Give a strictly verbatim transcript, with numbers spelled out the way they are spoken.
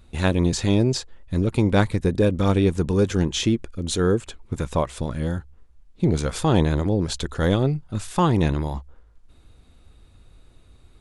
he had in his hands, and looking back at the dead body of the belligerent sheep, observed, with a thoughtful air, "He was a fine animal, Mister Crayon, a fine animal."